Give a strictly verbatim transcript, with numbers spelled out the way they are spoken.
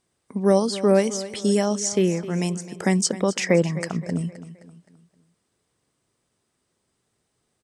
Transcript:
Rolls-Royce plc remains the principal trading company.